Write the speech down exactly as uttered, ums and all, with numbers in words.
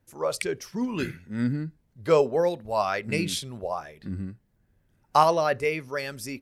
for us to truly mm-hmm. go worldwide, mm-hmm. nationwide, mm-hmm. a la Dave Ramsey,